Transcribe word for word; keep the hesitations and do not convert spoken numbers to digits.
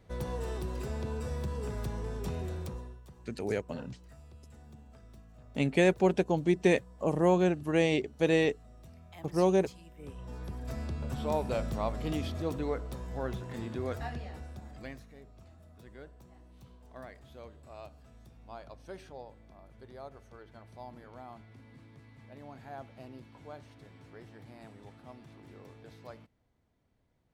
Te voy a poner. ¿En qué deporte compite Roger Bray? Bre, Roger. Solve that problem. Can you still do it? Horizontal? Can you do it? Oh yeah. Landscape. Is it good? Yeah. All right. So uh, my official uh, videographer is going to follow me around. Anyone have any questions? Raise your hand. We will come to you. Just like.